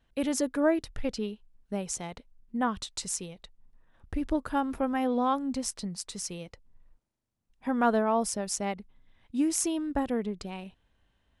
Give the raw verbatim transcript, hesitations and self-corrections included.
"It is a great pity," they said, "not to see it. People come from a long distance to see it." Her mother also said, "You seem better today."